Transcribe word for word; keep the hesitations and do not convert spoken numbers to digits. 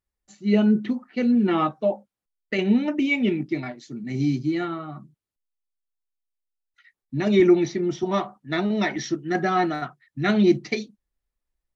sian thu khen na to teng ding in kingai sun nei hiam nang ilung sim sunga nang ngai sut nadana nang i thei